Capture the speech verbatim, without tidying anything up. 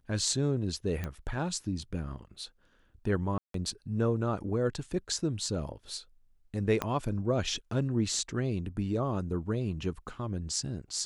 As soon as they have passed these bounds, their minds know not where to fix themselves, and they often rush unrestrained beyond the range of common sense.